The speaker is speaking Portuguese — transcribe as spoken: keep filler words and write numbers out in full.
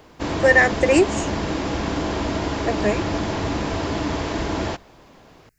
Para atriz? Ok.